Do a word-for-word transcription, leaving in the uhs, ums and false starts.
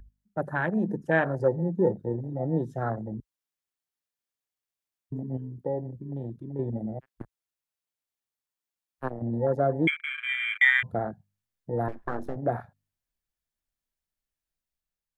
Pad Thái thì thực ra nó giống như, kiểu, cái món mì xào mình. Ừm, ừm, tôm cái mì cái mì mà nó hầm theo gia vị và lá xả xanh đỏ.